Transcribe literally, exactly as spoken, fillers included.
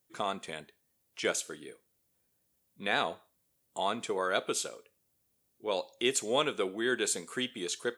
content just for you. Now, on to our episode. Well, it's one of the weirdest and creepiest cryptids